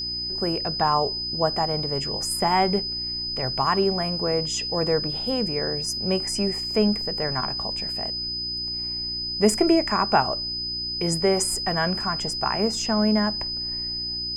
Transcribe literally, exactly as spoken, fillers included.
about what that individual said, their body language, or their behaviors makes you think that they're not a culture fit. This can be a cop-out. Is this an unconscious bias showing up?